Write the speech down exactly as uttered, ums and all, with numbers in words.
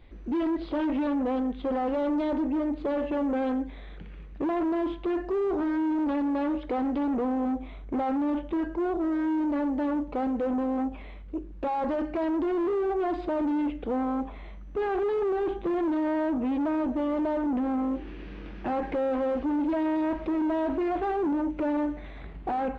Bien sagement, se l'ha ganado bien sagement. La nostra corona andaus candelun, la nostra corona andaus candelun, cada candelun a salistro, per la nostra nobila bella nu, a carregullat la vera nuca, a